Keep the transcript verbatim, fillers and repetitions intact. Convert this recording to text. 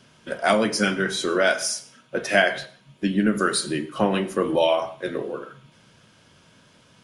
Alexander Serres attacked the university, calling for law and order.